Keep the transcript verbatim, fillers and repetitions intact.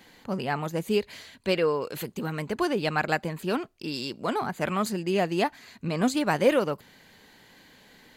podríamos decir, pero efectivamente puede llamar la atención y, bueno, hacernos el día a día menos llevadero, doctor.